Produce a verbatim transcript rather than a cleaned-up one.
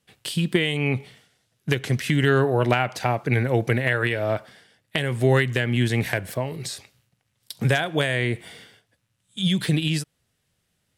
keeping the computer or laptop in an open area and avoid them using headphones. That way, you can easily